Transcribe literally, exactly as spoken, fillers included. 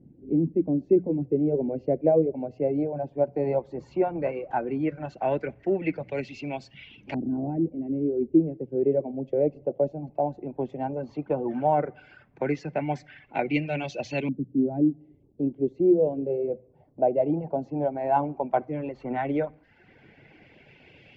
En este consejo hemos tenido, como decía Claudio, como decía Diego, una suerte de obsesión de abrirnos a otros públicos. Por eso hicimos carnaval en Anerio Vitigno este febrero con mucho éxito. Por eso nos estamos incursionando en ciclos de humor. Por eso estamos abriéndonos a hacer un festival inclusivo donde bailarines con síndrome de Down compartieron el escenario